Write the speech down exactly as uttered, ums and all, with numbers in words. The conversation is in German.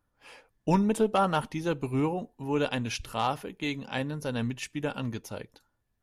Unmittelbar nach dieser Berührung wurde eine Strafe gegen einen seiner Mitspieler angezeigt.